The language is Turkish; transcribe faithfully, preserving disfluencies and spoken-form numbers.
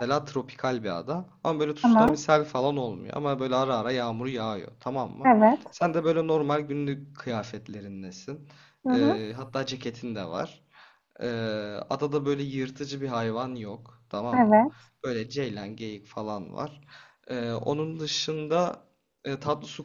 Mesela tropikal bir ada. Ama böyle Tamam. tsunami sel falan olmuyor. Ama böyle ara ara yağmur yağıyor. Tamam mı? Evet. Sen de böyle normal günlük kıyafetlerindesin. Hı hı. Ee, hatta ceketin de var. Ee, adada böyle yırtıcı bir hayvan yok. Tamam mı? Evet. Böyle ceylan, geyik falan var. Ee, onun dışında e, tatlı su